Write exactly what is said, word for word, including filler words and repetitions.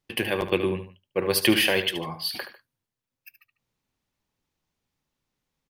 to have a balloon, but was too shy to ask.